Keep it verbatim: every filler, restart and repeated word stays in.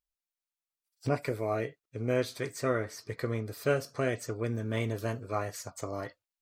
McAvoy emerged victorious, becoming the first player to win the main event via satellite.